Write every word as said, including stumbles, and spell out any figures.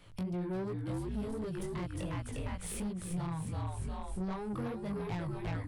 and the road filled at it seemed long, longer than ever.